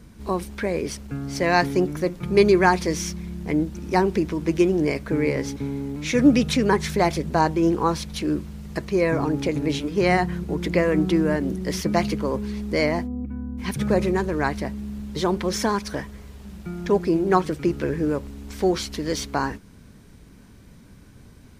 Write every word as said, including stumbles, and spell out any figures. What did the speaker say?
of praise. So I think that many writers and young people beginning their careers shouldn't be too much flattered by being asked to appear on television here or to go and do um, a sabbatical there. I have to quote another writer, Jean-Paul Sartre, talking not of people who are forced to this by